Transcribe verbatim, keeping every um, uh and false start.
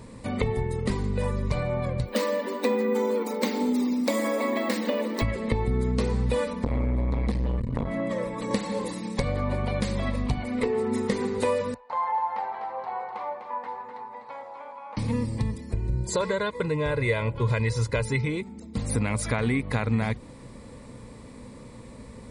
Saudara pendengar yang Tuhan Yesus kasihi, senang sekali karena